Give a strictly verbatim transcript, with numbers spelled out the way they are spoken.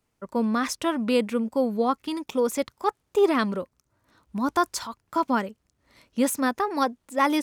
को master बेडरुमको walk in closet कति राम्रो! म त छक्क परेँ। यसमा त मजाले